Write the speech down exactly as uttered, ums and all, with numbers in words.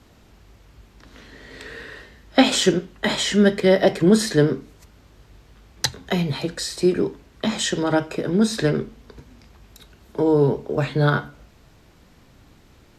احشم احشمك اك مسلم اين حيك ستيلو احشم راك مسلم و... واحنا